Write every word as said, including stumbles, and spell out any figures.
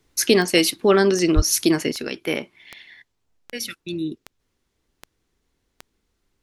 好きな選手、ポーランド人の好きな選手がいて、選手を見に